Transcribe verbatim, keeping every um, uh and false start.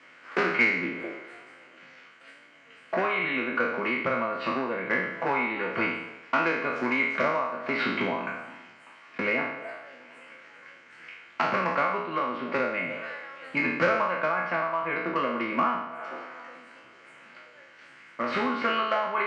ஒரு கேள்வி. கோயிலில் இருக்கக்கூடிய பிரமத சகோதரர்கள் கோயிலில் போய் அங்க இருக்கக்கூடிய பிரவாகத்தை சுற்றுவாங்க இல்லையா? அப்ப நம்ம காபத்துல்லாவை சுத்துறமே, இது பிரமத கலாச்சாரமாக எடுத்துக்கொள்ள முடியுமா? ரசூல் ஸல்லல்லாஹு அலைஹி